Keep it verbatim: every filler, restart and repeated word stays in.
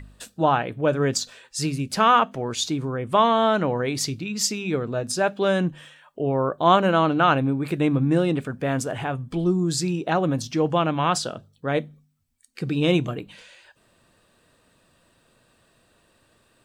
fly, whether it's Z Z Top or Stevie Ray Vaughan or A C D C or Led Zeppelin or on and on and on. I mean, we could name a million different bands that have bluesy elements. Joe Bonamassa, right? Could be anybody.